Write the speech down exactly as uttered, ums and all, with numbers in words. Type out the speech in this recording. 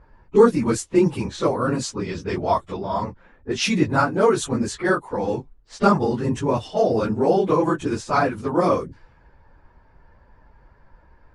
Dorothy was thinking so earnestly as they walked along that she did not notice when the Scarecrow stumbled into a hole and rolled over to the side of the road.